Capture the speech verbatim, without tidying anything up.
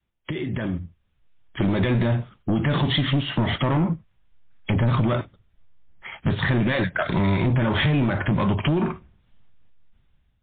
تقدم في المجال ده وتاخد فيه فلوس محترمه انت هتاخد وقت. بس خلي بالك انت لو حلمك تبقى دكتور